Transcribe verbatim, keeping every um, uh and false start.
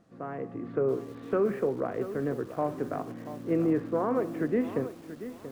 Society. So social rights are never talked about. In the Islamic tradition,